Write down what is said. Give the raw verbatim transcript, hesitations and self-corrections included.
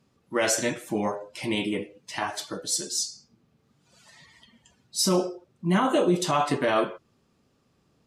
resident for Canadian tax purposes. So now that we've talked about